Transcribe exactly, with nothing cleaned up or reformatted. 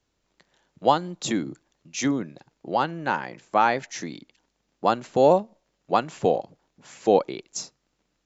one two June one nine five three one four one four four eight